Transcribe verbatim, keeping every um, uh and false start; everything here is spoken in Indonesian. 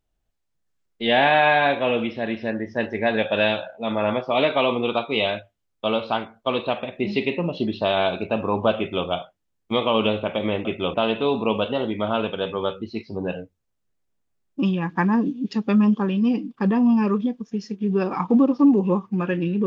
Ya, kalau bisa resign-resign sih kan daripada lama-lama. Soalnya kalau menurut aku ya, kalau sang- kalau capek fisik itu masih bisa kita berobat gitu loh, Kak. Cuma kalau udah capek mental itu berobatnya lebih mahal daripada berobat fisik sebenarnya. Iya, karena capek mental ini kadang ngaruhnya ke fisik juga. Aku baru sembuh loh kemarin ini.